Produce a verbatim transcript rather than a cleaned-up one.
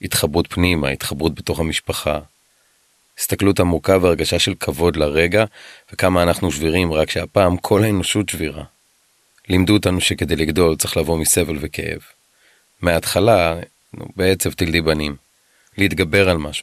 התחברות פנימה, התחברות בתוך המשפחה, הסתכלות עמוקה והרגשה של כבוד לרגע, וכמה אנחנו שבירים, רק שהפעם כל האנושות שבירה. לימדו אותנו שכדי לגדול צריך לבוא מסבל וכאב. מההתחלה, בעצב תלדי בנים, להתגבר על משהו,